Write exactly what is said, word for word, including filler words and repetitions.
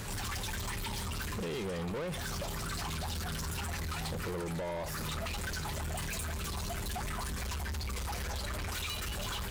There you going, boy. Like a little bath.